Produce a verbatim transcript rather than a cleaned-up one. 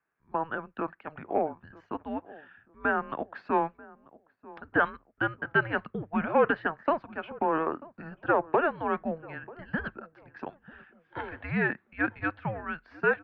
man eventuellt kan bli avvisad då. Men också den, den, den helt oerhörda känslan som kanske bara drabbar en några gånger i livet. Liksom. För det, jag, jag tror